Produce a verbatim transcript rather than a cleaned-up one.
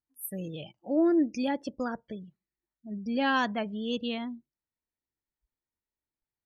он для теплоты, для доверия.